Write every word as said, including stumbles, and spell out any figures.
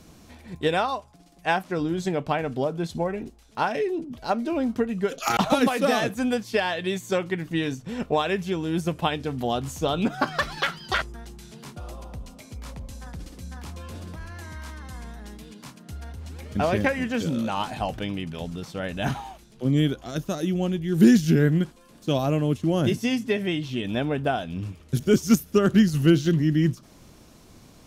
You know, after losing a pint of blood this morning, I, I'm doing pretty good. Oh, my dad's in the chat and he's so confused. Why did you lose a pint of blood, son? I like how you're just not helping me build this right now. We need, I thought you wanted your vision, so I don't know what you want. This is the vision, then we're done. If this is thirty's vision, he needs